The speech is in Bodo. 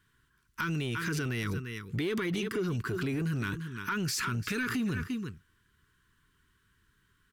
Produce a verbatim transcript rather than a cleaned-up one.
आंनि खाजोनायाव बेबायदि गोहोम खोख्लैगोन होनना आं सानफेराखैमोन।